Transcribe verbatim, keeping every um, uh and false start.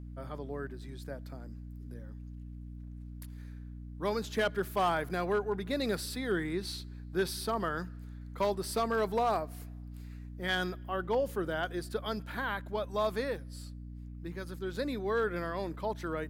uh, how the Lord has used that time there. Romans chapter five. Now, we're, we're beginning a series this summer called the Summer of Love. And our goal for that is to unpack what love is. Because if there's any word in our own culture right